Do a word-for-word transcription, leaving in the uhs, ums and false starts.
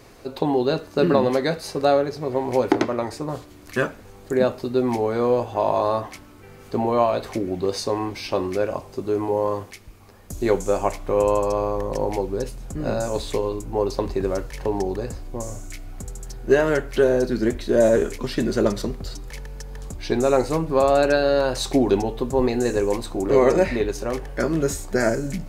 Tålmodighet, det blander med guts, så det er jo liksom en sånn hårfin balanse da. Ja. Fordi at du må jo ha, du må jo ha et hode som skjønner at du må jobbe hardt og, og målbevisst, mm. eh, og så må du samtidig være tålmodig. Så. Det har jeg hørt et uttrykk, det er å skynde seg langsomt. Skynde seg langsomt var eh, skolemotto på min videregående skole i Lillestrøm. Ja, men det, det er